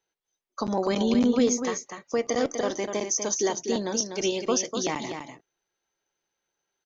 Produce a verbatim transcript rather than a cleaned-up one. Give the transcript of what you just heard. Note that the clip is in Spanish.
Como buen lingüista, fue traductor de textos latinos, griegos y árabe.